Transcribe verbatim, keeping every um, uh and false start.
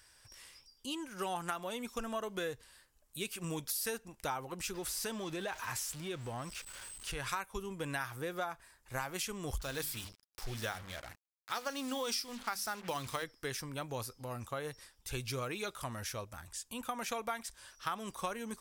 این راهنمایی میکنه ما رو به یک مدل، در واقع میشه گفت سه مدل اصلی بانک که هر کدوم به نحوه و روش مختلفی پول در میارن. اولین نوعشون هستن بانک‌های بهشون میگن بانک‌های تجاری یا کامرشال بانکس. این کامرشال بانکس همون کاری رو